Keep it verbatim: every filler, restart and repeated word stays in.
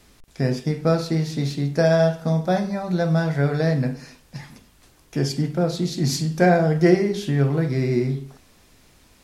Qu'est-ce qui passe ici si tard, compagnon de la Marjolaine? Qu'est-ce qui passe ici si tard, gai sur le gué?